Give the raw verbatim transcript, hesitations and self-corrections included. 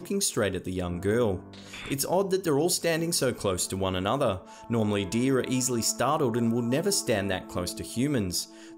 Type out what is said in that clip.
looking straight at the young girl. It's odd that they're all standing so close to one another. Normally deer are easily startled and will never stand that close to humans.